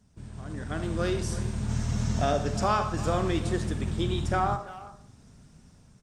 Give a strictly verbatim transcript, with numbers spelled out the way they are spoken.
On your hunting lease, uh, the top is only just a bikini top.